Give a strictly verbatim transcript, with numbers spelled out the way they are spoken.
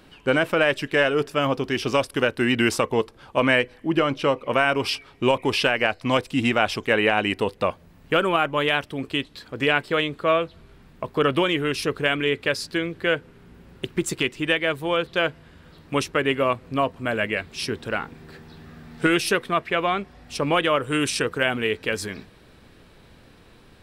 De ne felejtsük el ötvenhatot és az azt követő időszakot, amely ugyancsak a város lakosságát nagy kihívások elé állította. Januárban jártunk itt a diákjainkkal, akkor a doni hősökre emlékeztünk, egy picikét hidegebb volt, most pedig a nap melege süt ránk. Hősök napja van, és a magyar hősökre emlékezünk.